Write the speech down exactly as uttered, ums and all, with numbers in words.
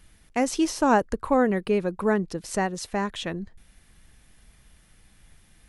As he saw it, the coroner gave a grunt of satisfaction.